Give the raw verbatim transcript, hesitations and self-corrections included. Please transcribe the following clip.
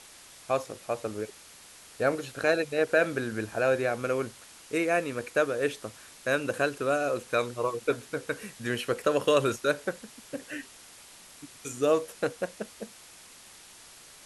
حصل حصل بجد. يعني ما كنتش اتخيل ان هي فاهم بال- بالحلاوه دي، عمال اقول ايه يعني مكتبه قشطه، فاهم؟ دخلت بقى قلت يا نهار ابيض دي مش مكتبه خالص ده. بالظبط.